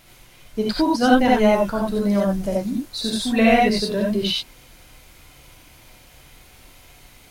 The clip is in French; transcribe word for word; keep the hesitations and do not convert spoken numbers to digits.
Les troupes impériales cantonnées en Italie se soulèvent et se donnent des chiffres.